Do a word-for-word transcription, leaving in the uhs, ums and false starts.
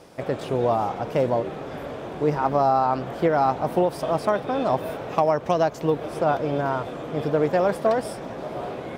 To uh, a cable, we have um, here a, a full assortment of how our products look uh, in uh, into the retailer stores.